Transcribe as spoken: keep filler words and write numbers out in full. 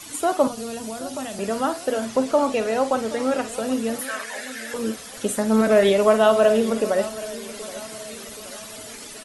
Eso como que me las guardo para mí nomás, pero después como que veo cuando tengo razón y pienso, uy, quizás no me lo debería haber guardado para mí porque parece